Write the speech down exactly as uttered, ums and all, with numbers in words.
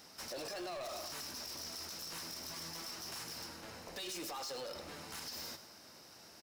我们看到了，悲剧发生了。